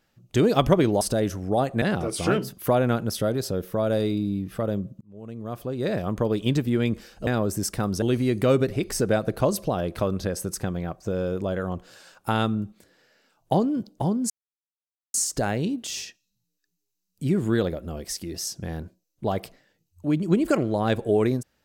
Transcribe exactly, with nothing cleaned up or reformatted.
doing. I'm probably lost stage right now. That's true. It's Friday night in Australia, so Friday Friday morning roughly. Yeah, I'm probably interviewing now as this comes. Olivia Gobert Hicks about the cosplay contest that's coming up the later on. Um, on on stage, you've really got no excuse, man. Like when when you've got a live audience,